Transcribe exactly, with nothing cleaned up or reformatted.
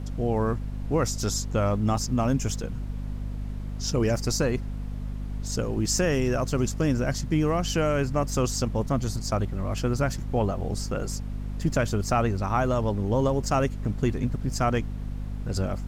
or worse, just uh, not not interested. So we have to say. So we say, the Alter Rebbe explains that actually being a Rasha is not so simple. It's not just a tzaddik in a Rasha. There's actually four levels. There's two types of a tzaddik. There's a high level and a low level tzaddik, a complete and incomplete tzaddik. There's a